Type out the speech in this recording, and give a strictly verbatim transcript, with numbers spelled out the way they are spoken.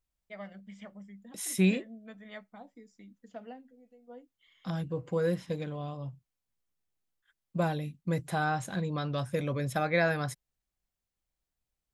Ya cuando empecé a positar, porque ¿Sí? no tenía espacio, sí. Esa blanca que tengo ahí. Ay, pues puede ser que lo haga. Vale, me estás animando a hacerlo. Pensaba que era demasiado.